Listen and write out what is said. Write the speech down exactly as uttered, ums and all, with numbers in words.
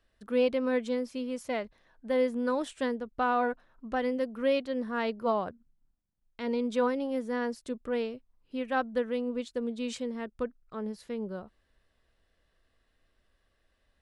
Great emergency, he said. There is no strength or power but in the great and high God. And in joining his hands to pray, he rubbed the ring which the magician had put on his finger.